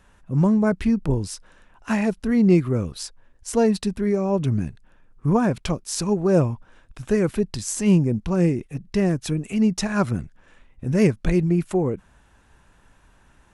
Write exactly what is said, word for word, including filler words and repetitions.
Among my pupils, I have three Negroes, slaves to three aldermen, who I have taught so well that they are fit to sing and play at dance or in any tavern, and they have paid me for it.